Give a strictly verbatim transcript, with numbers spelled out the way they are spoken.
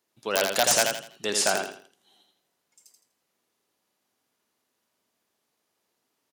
por Alcázar del Sal.